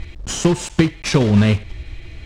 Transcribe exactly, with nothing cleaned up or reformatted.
Sospiccione.